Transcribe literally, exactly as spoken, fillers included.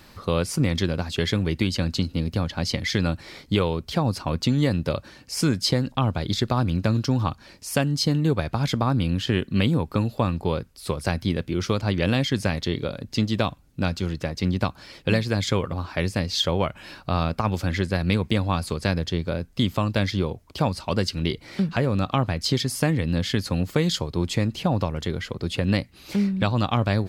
和四年制的大学生为对象进行一个调查显示呢，有跳槽经验的四千二百一十八名当中哈，三千六百八十八名是没有更换过所在地的。比如说他原来是在这个京畿道，那就是在京畿道；原来是在首尔的话，还是在首尔。呃，大部分是在没有变化所在的这个地方，但是有跳槽的经历。嗯、还有呢，二百七十三人呢是从非首都圈跳到了这个首都圈内。嗯、然后呢，二百五